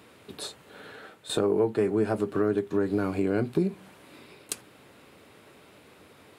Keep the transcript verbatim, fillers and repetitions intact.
So okay, we have a project right now here empty.